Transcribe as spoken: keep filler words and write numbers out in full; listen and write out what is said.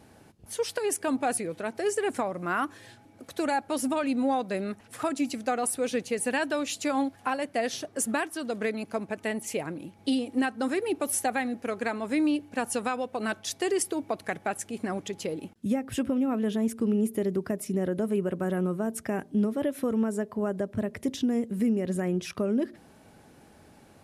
Cóż to jest Kompas Jutra? To jest reforma, która pozwoli młodym wchodzić w dorosłe życie z radością, ale też z bardzo dobrymi kompetencjami. I nad nowymi podstawami programowymi pracowało ponad czterystu podkarpackich nauczycieli. Jak przypomniała w Leżańsku minister edukacji narodowej Barbara Nowacka, nowa reforma zakłada praktyczny wymiar zajęć szkolnych,